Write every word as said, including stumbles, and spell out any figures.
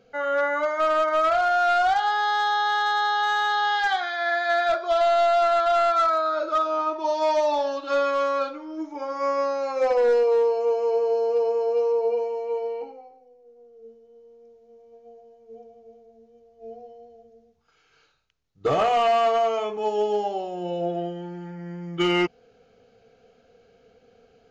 D'un monde